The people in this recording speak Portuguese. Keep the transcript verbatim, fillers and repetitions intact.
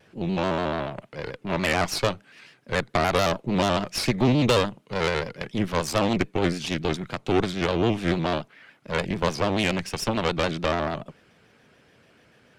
uma, uma ameaça é, para uma segunda é, invasão depois de dois mil e quatorze. Já houve uma é, invasão e anexação, na verdade, da